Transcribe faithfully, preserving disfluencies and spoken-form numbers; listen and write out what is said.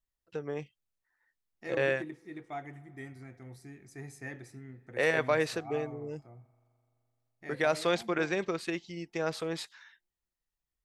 também. É, eu vi que É, ele, ele paga dividendos, né? Então você, você recebe, assim, parece que é, vai recebendo, mensal e né? tal. É, Porque também é ações, um por exemplo, pouco. eu sei que tem ações.